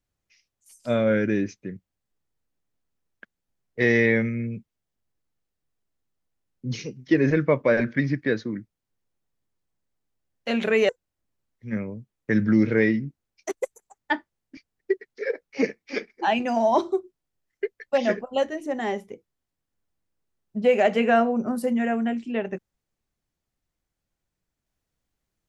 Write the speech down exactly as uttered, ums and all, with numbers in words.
A ver, este. Em, ¿quién es el papá del príncipe azul? El rey. No, el Blu-ray. Ay, no. Bueno, ponle atención a este. Llega, llega un, un señor a un alquiler de